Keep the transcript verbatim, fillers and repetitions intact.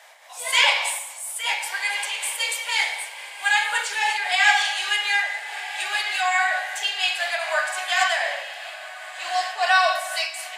Six! Six! We're gonna take six pins. When I put you at your alley, you and your you and your teammates are gonna work together. You will put out six